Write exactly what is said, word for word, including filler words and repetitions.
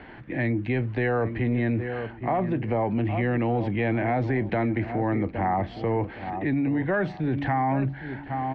and give their opinion of the development here in Olds again, as they've done before in the past. So in regards to the town,